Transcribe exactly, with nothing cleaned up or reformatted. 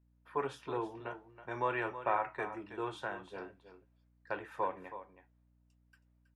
Forest Lawn Memorial Park di Los Angeles, California.